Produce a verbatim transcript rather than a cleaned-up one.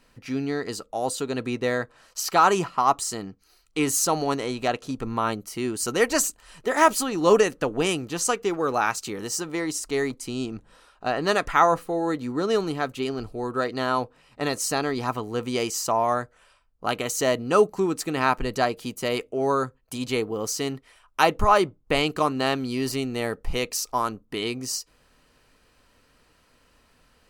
Junior is also going to be there. Scotty Hopson is someone that you got to keep in mind too. So they're just, they're absolutely loaded at the wing, just like they were last year. This is a very scary team. Uh, and then at power forward, you really only have Jalen Horde right now. And at center, you have Olivier Sarr. Like I said, no clue what's going to happen to Diakite or D J Wilson. I'd probably bank on them using their picks on bigs.